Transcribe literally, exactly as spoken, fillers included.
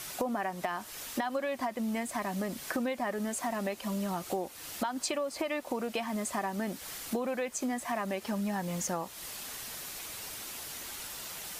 고 말한다. 나무를 다듬는 사람은 금을 다루는 사람을 격려하고 망치로 쇠를 고르게 하는 사람은 모루를 치는 사람을 격려하면서